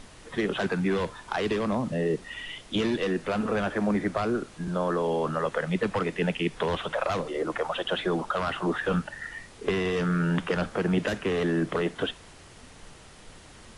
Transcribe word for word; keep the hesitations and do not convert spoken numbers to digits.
Sí, o sea, el tendido aéreo, ¿no? Eh, y el, el plan de ordenación municipal no lo, no lo permite porque tiene que ir todo soterrado, y lo que hemos hecho ha sido buscar una solución eh, que nos permita que el proyecto